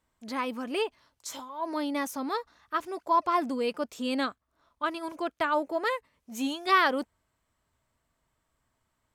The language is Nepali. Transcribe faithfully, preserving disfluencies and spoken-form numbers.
ड्राइभरले छ महिनासम्म आफ्नो कपाल धोएको थिएन अनि उनको टाउकोमा झिँगाहरू